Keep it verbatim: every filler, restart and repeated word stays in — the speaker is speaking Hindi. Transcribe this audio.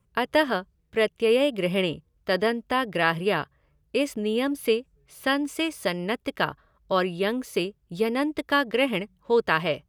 अतः प्रत्ययग्रहणे तदन्ताग्राह्या इस नियम से सन् से सन्नन्त का और यङ् से यञन्त का ग्रहण होता है।